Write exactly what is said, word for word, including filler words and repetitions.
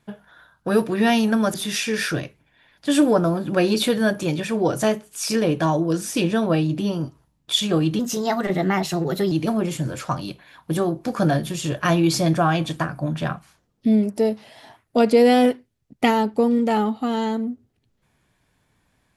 我又不愿意那么的去试水，就是我能唯一确定的点就是我在积累到我自己认为一定是有一定经验或者人脉的时候，我就一定会去选择创业，我就不可能就是安于现状，一直打工这样。嗯，对，我觉得打工的话。